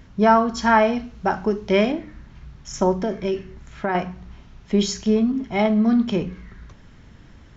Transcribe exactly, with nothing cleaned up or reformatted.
Yao Cai Bak Kut Teh, Salted Egg Fried Fish Skin and Mooncake